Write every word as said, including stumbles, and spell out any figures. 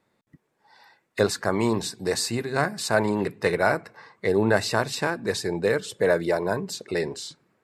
Els camins de sirga s'han integrat en una xarxa de senders per a vianants lents.